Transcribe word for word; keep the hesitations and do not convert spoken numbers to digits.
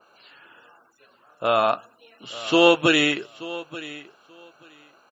uh, sobre, sobre